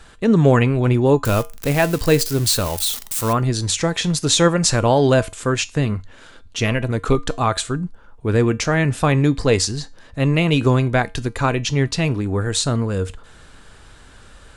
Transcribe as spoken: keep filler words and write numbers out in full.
In the morning, when he woke up, they had the place to themselves, for on his instructions the servants had all left first thing, Janet and the cook to Oxford, where they would try and find new places, and Nanny going back to the cottage near Tangley where her son lived.